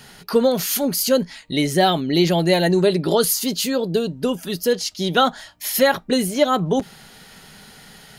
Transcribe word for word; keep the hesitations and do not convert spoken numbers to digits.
Comment fonctionnent les armes légendaires, la nouvelle grosse feature de Dofus Touch qui va faire plaisir à beaucoup.